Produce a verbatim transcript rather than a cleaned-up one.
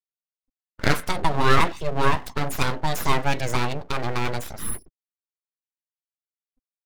After the war, he worked on sample server design and analysis.